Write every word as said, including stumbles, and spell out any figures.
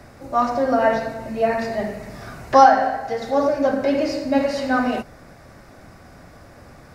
lost their lives in the accident. But this wasn't the biggest mega tsunami